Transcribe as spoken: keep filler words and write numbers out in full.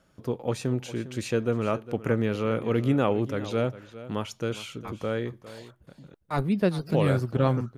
to osiem czy, czy siedem lat po premierze oryginału, także masz też tutaj... Tak, widać, że to nie jest gra